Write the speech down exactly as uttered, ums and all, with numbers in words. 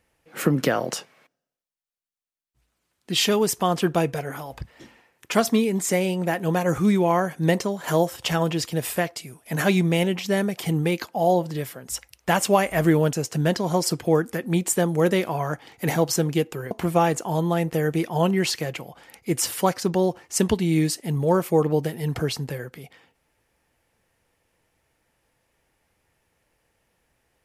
from Geld. The show is sponsored by BetterHelp. Trust me in saying that no matter who you are, mental health challenges can affect you, and how you manage them can make all of the difference. That's why everyone says to mental health support that meets them where they are and helps them get through. It provides online therapy on your schedule. It's flexible, simple to use, and more affordable than in-person therapy.